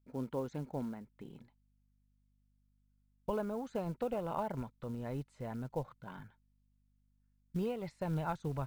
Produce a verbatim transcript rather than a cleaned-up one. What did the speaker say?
kuin toisen kommenttiin. Olemme usein todella armottomia itseämme kohtaan. Mielessämme asuva